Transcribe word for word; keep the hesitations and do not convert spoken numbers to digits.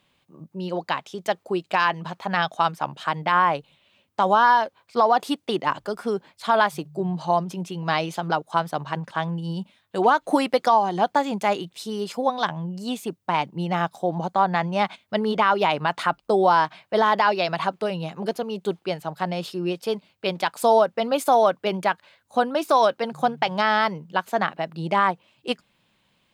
มีโอกาสที่จะคุยกันพัฒนาความสัมพันธ์ได้แต่ว่าเราว่าที่ติดอ่ะก็คือชาวราศีกุมพร้อมจริงๆไหมสำหรับความสัมพันธ์ครั้งนี้หรือว่าคุยไปก่อนแล้วตัดสินใจอีกทีช่วงหลังยี่สิบแปดมีนาคมเพราะตอนนั้นเนี่ยมันมีดาวใหญ่มาทับตัวเวลาดาวใหญ่มาทับตัวอย่างเงี้ยมันก็จะมีจุดเปลี่ยนสำคัญในชีวิตเช่นเปลี่ยนจากโสดเป็นไม่โสดเป็นจากคนไม่โสดเป็นคนแต่งงานลักษณะแบบนี้ได้อีก